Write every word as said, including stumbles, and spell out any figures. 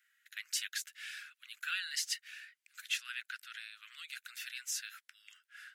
контекст, уникальность, как человек, который во многих конференциях по